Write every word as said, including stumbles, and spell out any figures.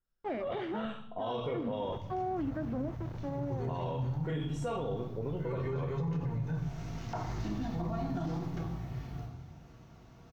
아, 그럼, 어. 어, 이백 넘었었어. 아, 그래, 비싸면 어느, 어느 정도 가지고 요, 요 정도 정도인데?